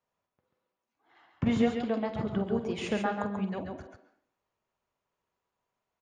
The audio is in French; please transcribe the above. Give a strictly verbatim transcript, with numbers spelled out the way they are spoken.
Plusieurs kilomètres de routes et chemins communaux